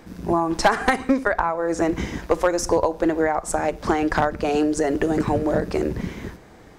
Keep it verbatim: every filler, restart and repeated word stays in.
long time for hours, and before the school opened we were outside playing card games and doing homework, and